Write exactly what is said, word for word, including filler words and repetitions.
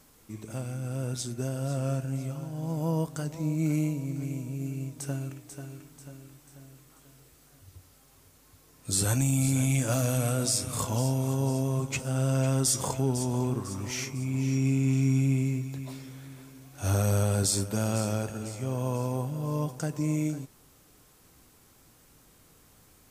از دریا قدیمی تر زنی از خاک از خورشید از دریا قدیم